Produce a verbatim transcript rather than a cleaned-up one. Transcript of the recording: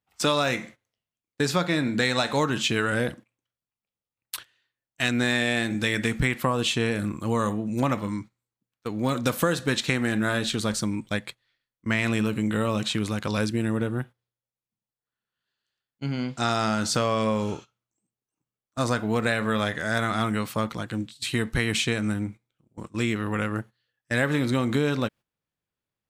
So like, this fucking they like ordered shit, right? And then they they paid for all the shit, and or one of them, the one the first bitch came in, right? She was like some like manly looking girl, like she was like a lesbian or whatever. Mm-hmm. Uh, so I was like, whatever, like I don't I don't give a fuck, like I'm just here, pay your shit, and then leave or whatever. And everything was going good, like